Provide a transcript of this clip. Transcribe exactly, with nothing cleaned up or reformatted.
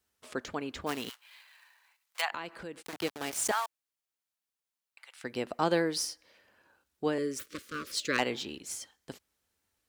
for twenty twenty, that I could forgive myself, I could forgive others, was the five strategies. The